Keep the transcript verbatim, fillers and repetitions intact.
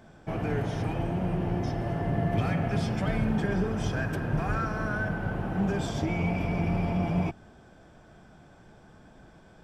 Their souls, like the stranger who sat by the sea.